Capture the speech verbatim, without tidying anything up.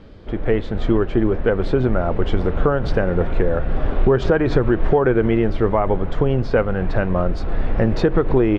To patients who were treated with bevacizumab, which is the current standard of care, where studies have reported a median survival between seven and ten months, and typically